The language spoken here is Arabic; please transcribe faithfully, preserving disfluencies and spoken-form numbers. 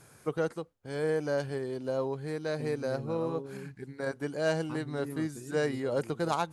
لو كانت له هلا هلا وهلا هلا هلا هو، هو النادي الاهلي ما عندي ما فيش فيش زيه، قالت له كده زي. عجب.